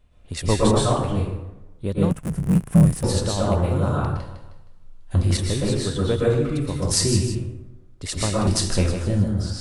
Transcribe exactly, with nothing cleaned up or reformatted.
He spoke softly, yet not with weak voice and startlingly loud, and his face was very beautiful to see, despite its pale thinness.